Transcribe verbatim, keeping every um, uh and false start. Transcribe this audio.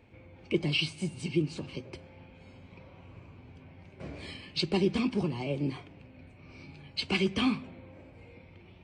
Que ta justice divine soit faite. J'ai pas les dents pour la haine. J'ai pas les dents.